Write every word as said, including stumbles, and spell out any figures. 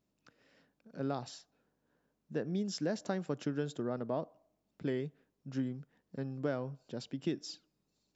alas that means less time for children to run about play dream and well just be kids